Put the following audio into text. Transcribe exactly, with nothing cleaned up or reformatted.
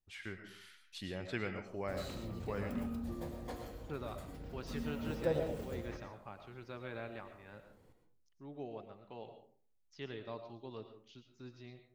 去体验这边的户外户外运动。是的，我其实之前有过一个想法，就是在未来两年，如果我能够积累到足够的资资金，